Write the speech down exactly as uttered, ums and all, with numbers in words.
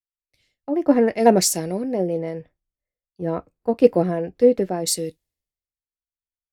Oliko hän elämässään onnellinen ja kokiko hän tyytyväisyyttä